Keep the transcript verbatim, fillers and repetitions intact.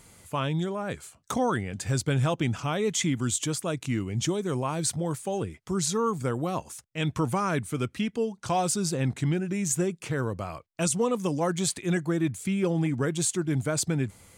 Find your life. Corient has been helping high achievers just like you enjoy their lives more fully, preserve their wealth, and provide for the people, causes, and communities they care about. As one of the largest integrated fee-only registered investment advisors,